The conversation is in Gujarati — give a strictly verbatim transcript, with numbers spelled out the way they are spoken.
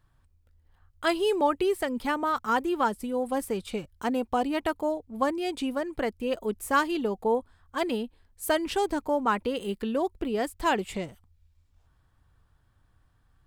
અહીં મોટી સંખ્યામાં આદિવાસીઓ વસે છે અને પર્યટકો, વન્યજીવન પ્રત્યે ઉત્સાહી લોકો અને સંશોધકો માટે એક લોકપ્રિય સ્થળ છે.